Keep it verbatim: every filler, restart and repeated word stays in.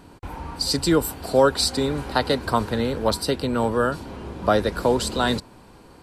City of Cork Steam Packet Company was taken over by the Coastline